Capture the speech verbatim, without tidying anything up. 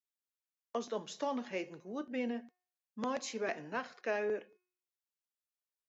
As de omstannichheden goed binne, meitsje wy in nachtkuier.